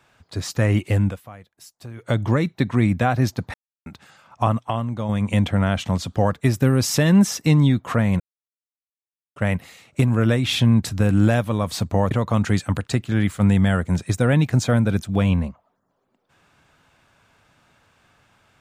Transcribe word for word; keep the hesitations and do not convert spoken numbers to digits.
to stay in the fight. To a great degree, that is dependent on ongoing international support. Is there a sense in Ukraine, Ukraine in relation to the level of support to countries, and particularly from the Americans? Is there any concern that it's waning?